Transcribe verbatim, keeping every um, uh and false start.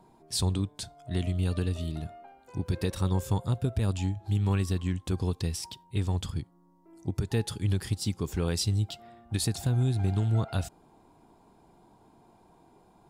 Sans doute les lumières de la ville, ou peut-être un enfant un peu perdu mimant les adultes grotesques et ventrus, ou peut-être une critique aux fleurs scéniques de cette fameuse mais non moins affreuse